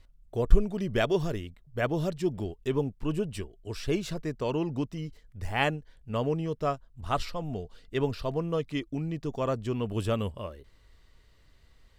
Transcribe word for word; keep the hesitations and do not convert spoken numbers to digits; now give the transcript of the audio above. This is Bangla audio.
গঠনগুলি ব্যবহারিক, ব্যবহারযোগ্য এবং প্রযোজ্য ও সেই সাথে তরল গতি, ধ্যান, নমনীয়তা, ভারসাম্য এবং সমন্বয়কে উন্নীত করার জন্য বোঝানো হয়।